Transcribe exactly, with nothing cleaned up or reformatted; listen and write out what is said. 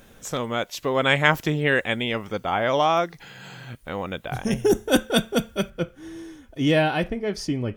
so much, but when I have to hear any of the dialogue, I want to die. Yeah, I think I've seen like